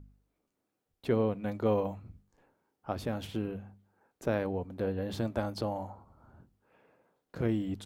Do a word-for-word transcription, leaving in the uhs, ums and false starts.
就能够好像是在我们的人生当中可以